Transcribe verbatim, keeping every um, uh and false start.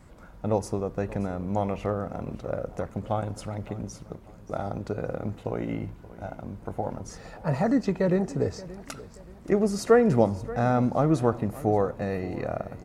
and also that they can uh, monitor and uh, their compliance rankings and uh, employee um, performance. And how did you get into this? It was a strange one. Um, I was working for a uh,